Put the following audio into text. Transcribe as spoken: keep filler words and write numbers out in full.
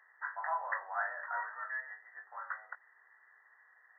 Hello, Wyatt. I was wondering if you could point me...